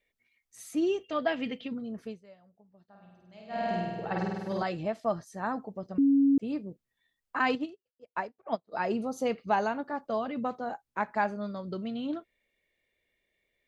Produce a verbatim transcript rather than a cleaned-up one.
Se toda a vida que o menino fizer um comportamento negativo, a gente for lá e reforçar o comportamento negativo, aí, aí pronto. Aí você vai lá no cartório e bota a casa no nome do menino